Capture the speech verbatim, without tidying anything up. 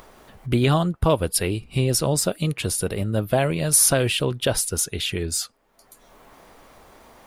Beyond poverty, he is also interested in the various social justice issues.